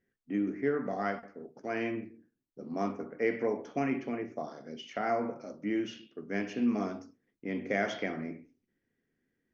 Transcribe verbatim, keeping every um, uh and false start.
do hereby proclaim the month of April twenty twenty-five as Child Abuse Prevention Month in Cass County,